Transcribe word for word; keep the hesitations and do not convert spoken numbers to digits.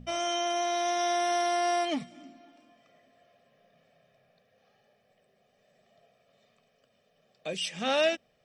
أشهد